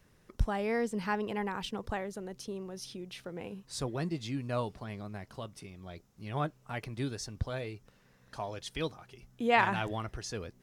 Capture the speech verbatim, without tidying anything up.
players, and having international players on the team was huge for me. So when did you know, playing on that club team, like, you know what, I can do this and play college field hockey? Yeah. And I want to pursue it.